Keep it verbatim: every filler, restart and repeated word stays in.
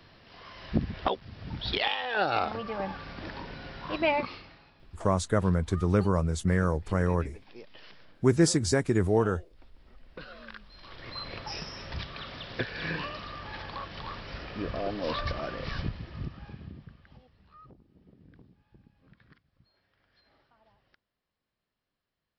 Oh, yeah! What are we doing? Hey, Bear. Cross-government to deliver on this mayoral priority. With this executive order, you almost got it.